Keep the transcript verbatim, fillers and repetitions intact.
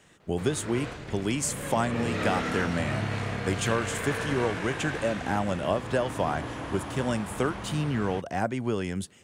Well, this week, police finally got their man. They charged fifty-year-old Richard M. Allen of Delphi with killing thirteen-year-old Abby Williams